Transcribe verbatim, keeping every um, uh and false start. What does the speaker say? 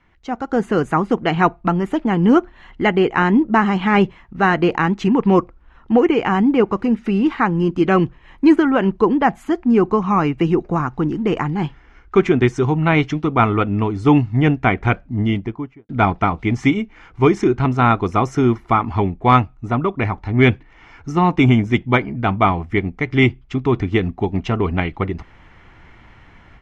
cho các cơ sở giáo dục đại học bằng ngân sách nhà nước là đề án ba hai hai và đề án chín một một. Mỗi đề án đều có kinh phí hàng nghìn tỷ đồng, nhưng dư luận cũng đặt rất nhiều câu hỏi về hiệu quả của những đề án này. Câu chuyện thời sự hôm nay chúng tôi bàn luận nội dung nhân tài thật nhìn từ câu chuyện đào tạo tiến sĩ với sự tham gia của giáo sư Phạm Hồng Quang, Giám đốc Đại học Thái Nguyên. Do tình hình dịch bệnh đảm bảo việc cách ly, chúng tôi thực hiện cuộc trao đổi này qua điện thoại.